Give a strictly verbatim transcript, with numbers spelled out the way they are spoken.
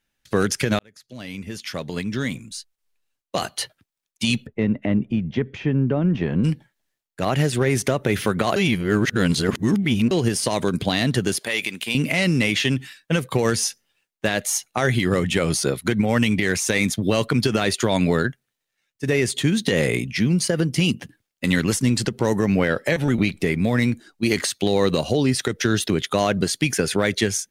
Experts cannot explain his troubling dreams. But deep in an Egyptian dungeon, God has raised up a forgotten reveal his sovereign plan to this pagan king and nation. And of course, that's our hero, Joseph. Good morning, dear saints. Welcome to Thy Strong Word. Today is Tuesday, June seventeenth, and you're listening to the program where every weekday morning we explore the Holy Scriptures through which God bespeaks us righteous